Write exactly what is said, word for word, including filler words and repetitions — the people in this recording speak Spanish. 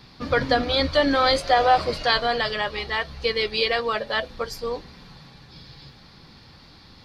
Su comportamiento no estaba ajustado a la gravedad que debiera guardar por su